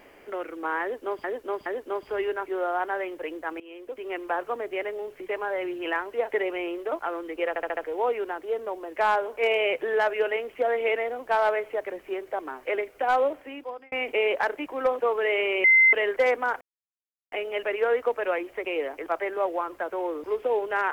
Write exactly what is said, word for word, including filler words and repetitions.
normal, no, no, no soy una ciudadana de enfrentamiento, sin embargo me tienen un sistema de vigilancia tremendo a donde quiera que voy, una tienda, un mercado. Eh, la violencia de género cada vez se acrecienta más. El Estado sí pone eh, artículos sobre, sobre el tema en el periódico, pero ahí se queda, el papel lo aguanta todo. Incluso una